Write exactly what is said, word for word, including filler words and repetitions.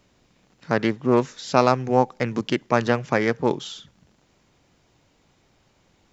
Cardiff Grove, Salam Walk and Bukit Panjang Fire Post.